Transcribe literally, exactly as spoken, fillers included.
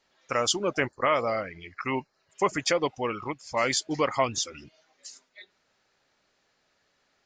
Tras una temporada en el club, fue fichado por el Rot-Weiß Oberhausen.